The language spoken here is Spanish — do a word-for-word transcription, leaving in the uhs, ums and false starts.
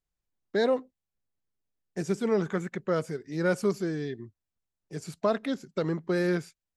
Pero esa es una de las cosas que puedes hacer. Ir a esos, eh, esos parques. También puedes